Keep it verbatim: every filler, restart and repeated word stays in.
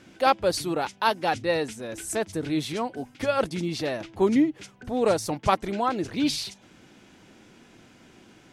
Cap sur Agadez, cette région au cœur du Niger, connue pour son patrimoine riche